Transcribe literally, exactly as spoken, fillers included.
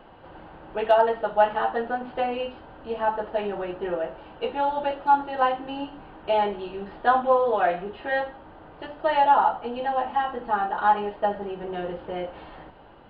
regardless of what happens on stage, you have to play your way through it. If you're a little bit clumsy like me, and you stumble or you trip, just play it off. And you know what? Half the time, the audience doesn't even notice it.